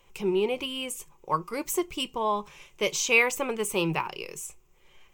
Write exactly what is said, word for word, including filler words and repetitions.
communities, or groups of people that share some of the same values.